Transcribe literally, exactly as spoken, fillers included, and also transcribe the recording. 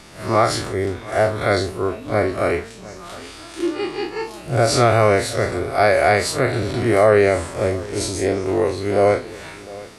Not we advertising for like, like that's not how I expected it. I, I expected it to be R E M, like this is the end of the world as we know it.